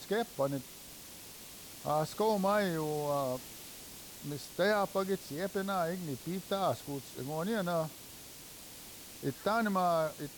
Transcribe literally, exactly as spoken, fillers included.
skeppanit a sko mai o mistea pagit siepena igni pita skuts ngoni na itanma